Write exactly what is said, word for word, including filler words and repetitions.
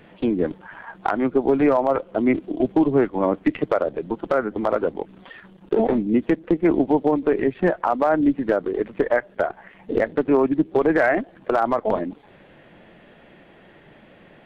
Single. আমি ওকে বলি আমার আমি উপর হয়ে আমার পিঠে পাড়া দেয়, বুকে পাড়া দিতে মারা যাবো। নিচের থেকে উপর পর্যন্ত এসে আবার নিচে যাবে, এটা হচ্ছে একটা। একটা ও যদি পড়ে যায় তাহলে আমার পয়েন্ট।